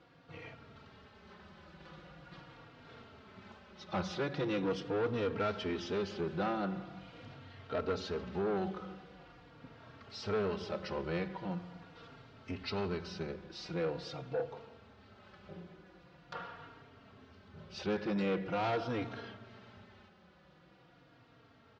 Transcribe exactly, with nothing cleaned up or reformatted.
A sretan je, Gospodnje, braćo i sestre, dan kada se Bog sreo sa čovekom i čovek se sreo sa Bogom. Sretan je praznik